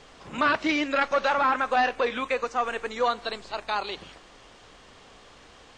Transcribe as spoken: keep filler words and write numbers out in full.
माथि इन्द्रको दरबारमा गएर कोही लुकेको छ भने पनि यो अन्तरिम सरकारले